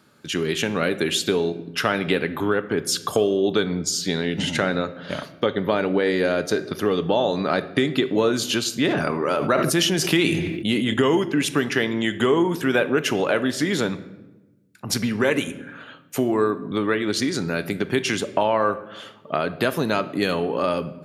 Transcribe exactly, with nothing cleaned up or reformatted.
situation, right? They're still trying to get a grip. It's cold, and you know you're just trying to yeah. fucking find a way uh, to, to throw the ball. And I think it was just yeah, uh, repetition is key. You, you go through spring training, you go through that ritual every season to be ready for the regular season. And I think the pitchers are uh, definitely not, you know. Uh,